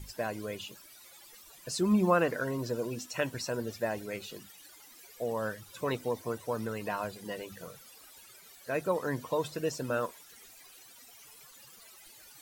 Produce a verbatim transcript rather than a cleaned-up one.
its valuation. Assume you wanted earnings of at least ten percent of this valuation, or twenty-four point four million dollars of net income. Geico earned close to this amount